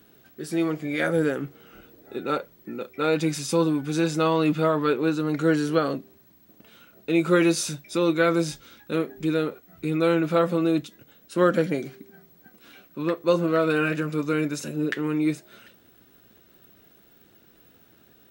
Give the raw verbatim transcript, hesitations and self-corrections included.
Yes, anyone can gather them. It not, not, not it takes a soul to possess not only power, but wisdom and courage as well. Any courageous soul gathers them to them can learn a powerful new sword technique. Both my brother and I dreamt of learning this technique in one youth.